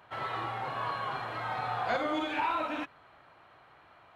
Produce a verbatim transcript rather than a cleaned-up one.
En we moeten